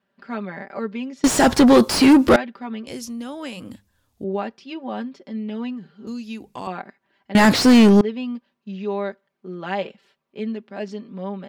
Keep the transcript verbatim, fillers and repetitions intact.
breadcrumber or being susceptible to breadcrumbing is knowing what you want and knowing who you are and actually living your life in the present moment.